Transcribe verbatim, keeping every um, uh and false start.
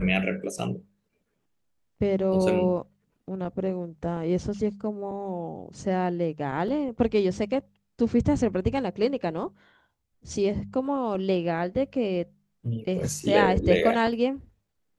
terminan reemplazando. Entonces, Pero una pregunta, ¿y eso sí es como, o sea, legal? eh? Porque yo sé que tú fuiste a hacer práctica en la clínica, ¿no? Si es como legal de que mm, eh, pues sea, le- estés con legal. alguien.